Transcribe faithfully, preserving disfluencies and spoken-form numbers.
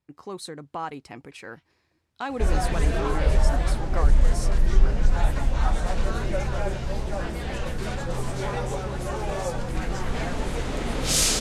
closer to body temperature. I would have been sweating from nervousness regardless.